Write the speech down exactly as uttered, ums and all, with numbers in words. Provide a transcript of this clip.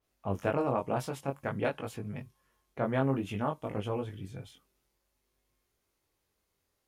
El terra de la plaça ha estat canviat recentment, canviant l'original per rajoles grises.